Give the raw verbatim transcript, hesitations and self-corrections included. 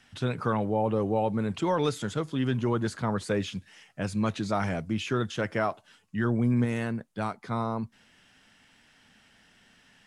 Lieutenant Colonel Waldo Waldman. And to our listeners, hopefully you've enjoyed this conversation as much as I have. Be sure to check out your wingman dot com.